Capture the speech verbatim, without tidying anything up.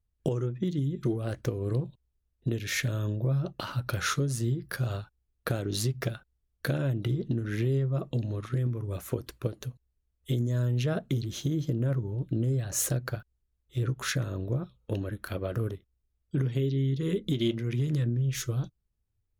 Orubiri rwa tooro nirushangwa aha kashozi ka Karuziga kandi nirureeba omu rurembo rwa Fort Portal. Enyanja eri haihi narwo n'eya Saka erikushangwa omuri Kabarore. Ruheriire eirindiro ry'enyamaishwa